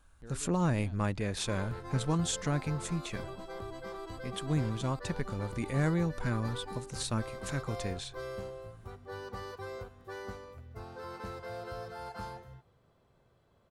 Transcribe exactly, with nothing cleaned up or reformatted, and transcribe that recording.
The fly, my dear sir, has one striking feature. Its wings are typical of the aerial powers of the psychic faculties.